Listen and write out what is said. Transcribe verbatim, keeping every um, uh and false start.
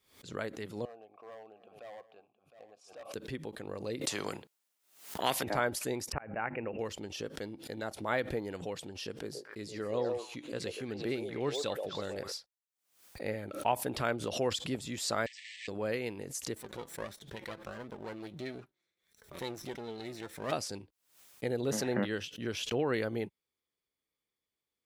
right? They've learned and grown and developed, and, and it's stuff that people can relate to. And oftentimes yeah. things tie back into horsemanship, and, and that's my opinion of horsemanship is, is your own, as a human being, your self-awareness. And oftentimes the horse gives you signs of the way, and it's difficult for us to pick up on them, but when we do, things get a little easier for us. And, and in listening to your your story, I mean,